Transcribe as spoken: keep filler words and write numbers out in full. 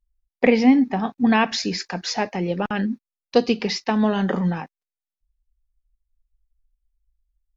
Presenta un absis capçat a llevant tot i que està molt enrunat.